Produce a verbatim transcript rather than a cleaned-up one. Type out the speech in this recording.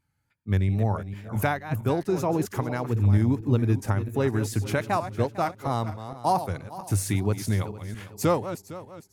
many more. In fact, Built is always coming out with new limited time flavors, so check out built dot com often to see what's new. So